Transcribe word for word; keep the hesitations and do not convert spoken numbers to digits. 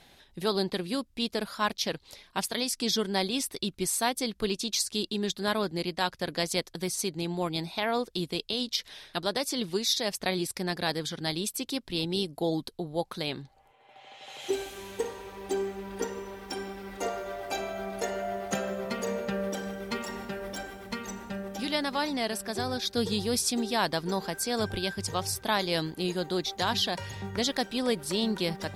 Вел интервью Питер Харчер, австралийский журналист и писатель, политический и международный редактор газет The Sydney Morning Herald и The Age, обладатель высшей австралийской награды в журналистике премии Gold Walkley. Юлия Навальная рассказала, что ее семья давно хотела приехать в Австралию, и ее дочь Даша даже копила деньги,